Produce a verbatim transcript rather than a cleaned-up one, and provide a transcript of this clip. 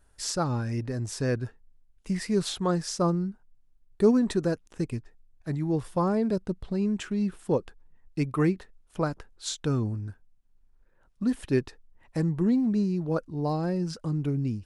sighed and said, "Theseus, my son, go into that thicket, and you will find at the plane tree foot a great flat stone. Lift it, and bring me what lies underneath."